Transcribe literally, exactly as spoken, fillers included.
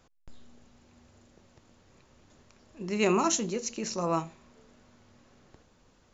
две маши детские слова